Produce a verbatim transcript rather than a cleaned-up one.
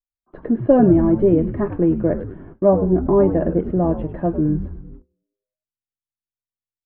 to confirm the I D as cattle egret rather than either of its larger cousins.